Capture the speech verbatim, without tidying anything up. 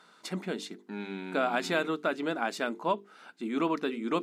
챔피언십. 음. 그러니까 아시아로 따지면 아시안컵, 이제 유럽을 따지면 유럽